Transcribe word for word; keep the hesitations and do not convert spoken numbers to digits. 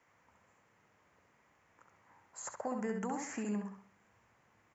скуби ду фильм